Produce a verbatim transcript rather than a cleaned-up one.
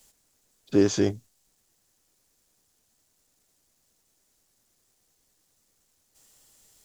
Sí, sí.